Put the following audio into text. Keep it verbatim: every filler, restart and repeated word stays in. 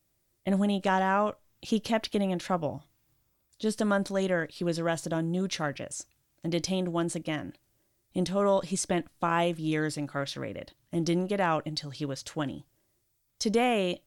And when he got out, he kept getting in trouble. Just a month later, he was arrested on new charges and detained once again. In total, he spent five years incarcerated and didn't get out until he was twenty. Today,